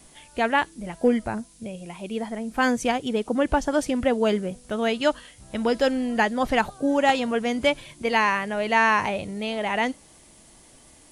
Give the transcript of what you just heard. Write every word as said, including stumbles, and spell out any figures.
que habla de la culpa, de las heridas de la infancia y de cómo el pasado siempre vuelve. Todo ello envuelto en la atmósfera oscura y envolvente de la novela eh, negra.